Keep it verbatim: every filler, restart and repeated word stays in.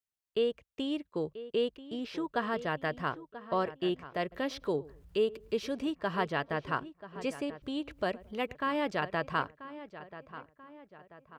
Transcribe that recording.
एक तीर को एक ईशु कहा जाता था और एक तरकश को एक इशुधि कहा जाता था, जिसे पीठ पर लटकाया जाता था।